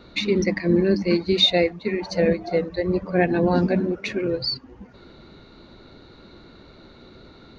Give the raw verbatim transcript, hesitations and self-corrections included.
washinze kaminuza yigisha iby'ubukerarugendo n'ikoranabuhanga n'ubucuruzi.